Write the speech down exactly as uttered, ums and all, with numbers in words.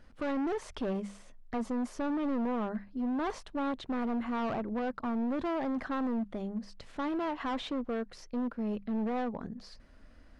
For in this case, as in so many more, you must watch Madam How at work on little and common things to find out how she works in great and rare ones.